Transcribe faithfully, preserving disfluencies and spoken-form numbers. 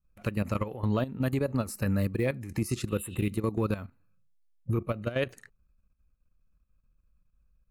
Таня Таро онлайн на девятнадцатое ноября две тысячи двадцать третьего года. Выпадает